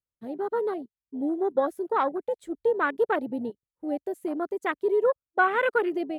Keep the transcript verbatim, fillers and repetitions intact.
ନାଇଁ ବାବା ନାଇଁ, ମୁଁ ମୋ ବସ୍‌ଙ୍କୁ ଆଉ ଗୋଟେ ଛୁଟି ମାଗି ପାରିବିନି । ହୁଏତ ସେ ମତେ ଚାକିରିରୁ ବାହାର କରିଦେବେ ।